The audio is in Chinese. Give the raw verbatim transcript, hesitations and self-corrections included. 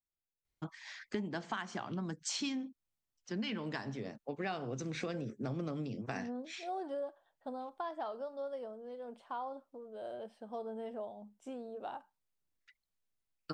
跟你的发小那么亲，就那种感觉。我不知道我这么说你能不能明白？嗯，因为我觉得可能发小更多的有那种 childhood 的时候的那种记忆吧。